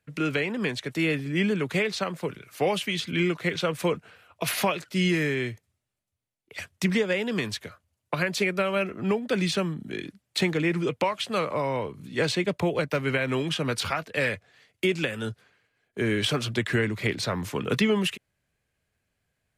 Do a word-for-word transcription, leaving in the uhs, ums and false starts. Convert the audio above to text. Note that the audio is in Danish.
blevet vanemennesker. Det er et lille lokalsamfund, eller forholdsvis lille lokalsamfund, og folk, de, øh, ja, de bliver vanemennesker. Og han tænker, at der er nogen, der ligesom øh, tænker lidt ud af boksen, og jeg er sikker på, at der vil være nogen, som er træt af et eller andet, øh, sådan som det kører i lokalsamfundet. Og de vil måske